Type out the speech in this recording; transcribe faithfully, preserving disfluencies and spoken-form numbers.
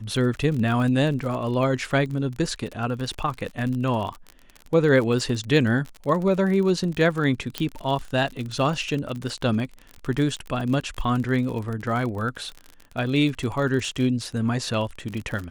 observed him now and then draw a large fragment of biscuit out of his pocket and gnaw, whether it was his dinner, or whether he was endeavoring to keep off that exhaustion of the stomach produced by much pondering over dry works, I leave to harder students than myself to determine.